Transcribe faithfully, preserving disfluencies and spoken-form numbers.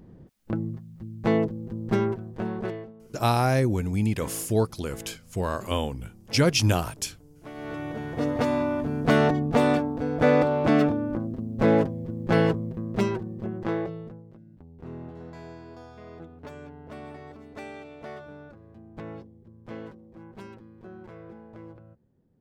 I, when we need a forklift for our own. Judge not.